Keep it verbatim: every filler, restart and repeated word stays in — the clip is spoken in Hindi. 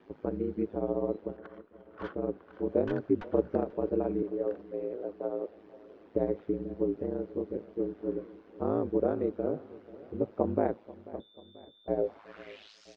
तो फनी भी था और ऐसा होता है ना कि बदला बदला ले लिया उसने, ऐसा क्या एक्शन बोलते हैं उसको, बोले हाँ बुरा नहीं था, मतलब come back come back come back